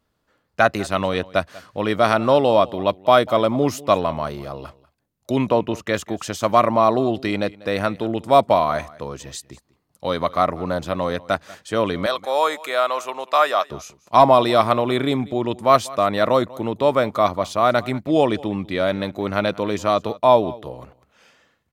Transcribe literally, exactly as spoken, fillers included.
Täti sanoi, että oli vähän noloa tulla paikalle mustalla Maijalla. Kuntoutuskeskuksessa varmaan luultiin, ettei hän tullut vapaaehtoisesti. Oiva Karhunen sanoi, että se oli melko oikeaan osunut ajatus. Amaliahan oli rimpuillut vastaan ja roikkunut ovenkahvassa ainakin puoli tuntia ennen kuin hänet oli saatu autoon.